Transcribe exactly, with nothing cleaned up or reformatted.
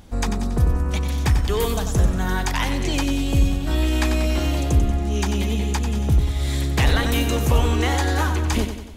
Domba sana kandi Kala nyigo fonela